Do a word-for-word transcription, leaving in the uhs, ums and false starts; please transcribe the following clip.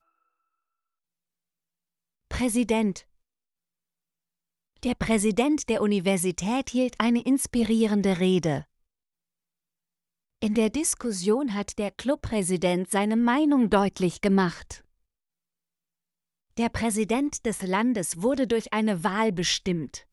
Präsident. Der Präsident der Universität hielt eine inspirierende Rede. In der Diskussion hat der Clubpräsident seine Meinung deutlich gemacht. Der Präsident des Landes wurde durch eine Wahl bestimmt.